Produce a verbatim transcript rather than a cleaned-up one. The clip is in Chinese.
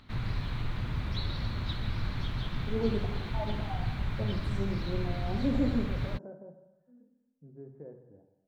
如果你打开的话，跟你自己里面呢？嗯，这确实。